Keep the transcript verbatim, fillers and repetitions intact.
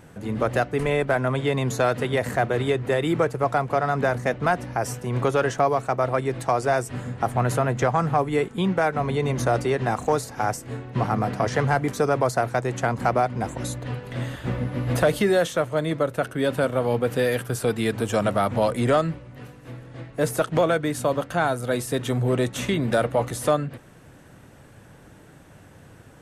با تقدیم برنامه نیم ساعته خبری دری با اتفاق همکارانم در خدمت هستیم. گزارش ها و خبرهای تازه از افغانستان جهان حاوی این برنامه نیم ساعته نخست هست. محمد هاشم حبیب زاده با سرخط چند خبر نخست. تاکید اشرف غنی بر تقویت روابط اقتصادی دوجانبه با ایران. استقبال بی سابقه از رئیس جمهور چین در پاکستان.